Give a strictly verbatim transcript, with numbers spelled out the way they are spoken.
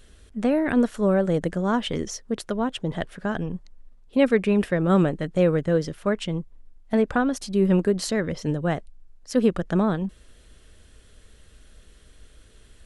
There on the floor lay the galoshes, which the watchman had forgotten. He never dreamed for a moment that they were those of Fortune, and they promised to do him good service in the wet, so he put them on.